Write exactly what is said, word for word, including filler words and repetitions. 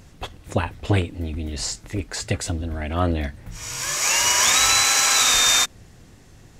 flat plate and you can just stick, stick something right on there.